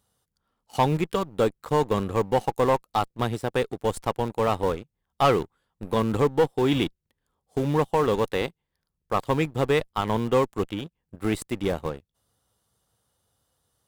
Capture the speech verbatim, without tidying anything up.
সংগীতত দক্ষ গন্ধৰ্বসকলক আত্মা হিচাপে উপস্থাপন কৰা হয় আৰু গন্ধৰ্ব শৈলীত সোমৰসৰ লগতে প্ৰাথমিকভাৱে আনন্দৰ প্ৰতি দৃষ্টি দিয়া হয়।